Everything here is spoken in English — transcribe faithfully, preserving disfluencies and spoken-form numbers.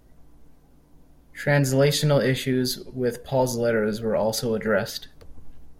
Translational issues with Paul's letters were also addressed.